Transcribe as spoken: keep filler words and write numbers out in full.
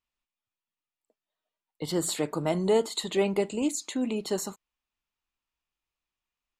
It is recommended to drink at least two liters of